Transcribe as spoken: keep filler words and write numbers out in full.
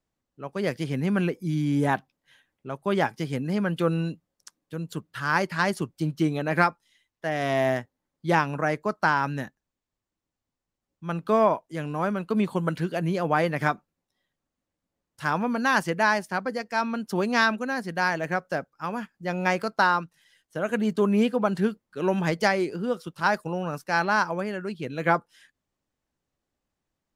เราก็อยากจะเห็นให้มันละเอียดเราก็อยากจะเห็นให้มันจนจนสุดท้ายท้ายสุดจริงๆนะครับแต่อย่างไรก็ตามเนี่ยมันก็อย่างน้อยมันก็มีคนบันทึกอันนี้เอาไว้นะครับถามว่ามันน่าเสียดายสถาปัตยกรรมมันสวยงามก็น่าเสียดายแหละครับแต่เอาวะยังไงก็ตามสารคดีตัวนี้ก็บันทึกลมหายใจเฮือกสุดท้ายของโรงหนังสกาล่าเอาไว้ให้เราได้เห็นแล้วครับ